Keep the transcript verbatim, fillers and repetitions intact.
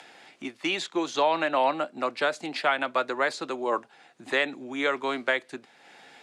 If this goes on and on, not just in China, but the rest of the world, then we are going back to